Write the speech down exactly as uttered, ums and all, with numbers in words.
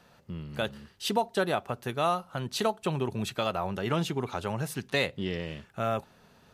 음. 그러니까 십억짜리 아파트가 한 칠억 정도로 공시가가 나온다. 이런 식으로 가정을 했을 때 예. 어,